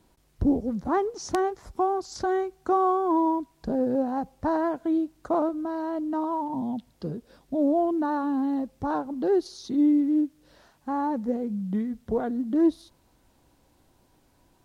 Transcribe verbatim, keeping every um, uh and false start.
Pour vingt-cinq francs cinquante, à Paris comme à Nantes, on a un par-dessus avec du poil dessus.